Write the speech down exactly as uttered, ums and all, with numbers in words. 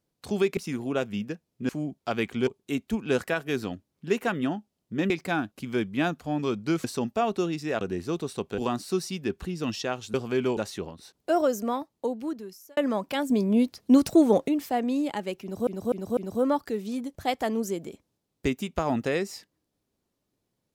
trouvaient que s'ils roulent à vide, ne foutent avec l'eau et toute leur cargaison. Les camions, même quelqu'un qui veut bien prendre deux, ne sont pas autorisés à des autostoppeurs pour un souci de prise en charge de leur vélo d'assurance. Heureusement, au bout de seulement quinze minutes, nous trouvons une famille avec une, re- une, re- une, re- une remorque vide prête à nous aider. Petite parenthèse,